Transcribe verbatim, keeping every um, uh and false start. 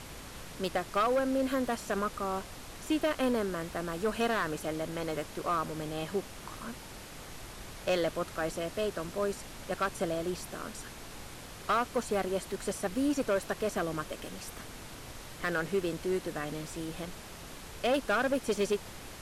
Mitä kauemmin hän tässä makaa, sitä enemmän tämä jo heräämiselle menetetty aamu menee hukkaan. Elle potkaisee peiton pois ja katselee listaansa. Aakkosjärjestyksessä viisitoista kesälomatekemistä. Hän on hyvin tyytyväinen siihen. Ei tarvitsisi sit...